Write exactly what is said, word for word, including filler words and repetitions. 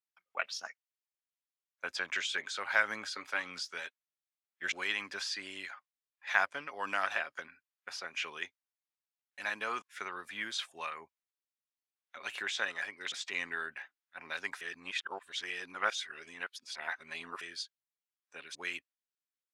website. That's interesting. So having some things that you're waiting to see happen or not happen, essentially. And I know for the reviews flow, like you were saying, I think there's a standard. I don't know. I think the niche oversee it in the best or the investor and the phase that is wait